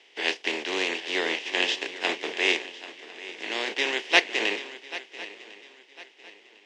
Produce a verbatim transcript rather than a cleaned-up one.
has been doing here in Transit, Tampa Bay. You know, I've been reflecting and